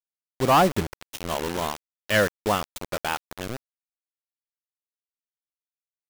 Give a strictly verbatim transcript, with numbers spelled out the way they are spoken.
What I've been thinking all along, Eric flounced with about him.